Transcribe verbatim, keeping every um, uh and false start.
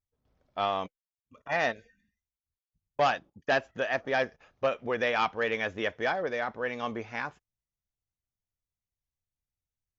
Um, and but that's the F B I. But were they operating as the F B I? Or were they operating on behalf?